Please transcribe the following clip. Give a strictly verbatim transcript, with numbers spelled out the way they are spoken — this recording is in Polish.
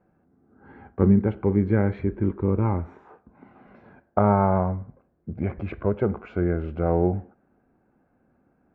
Pamiętasz, powiedziałaś je tylko raz, a jakiś pociąg przejeżdżał.